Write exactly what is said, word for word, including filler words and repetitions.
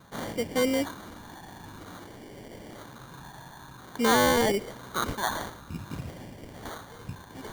Nice. Nice.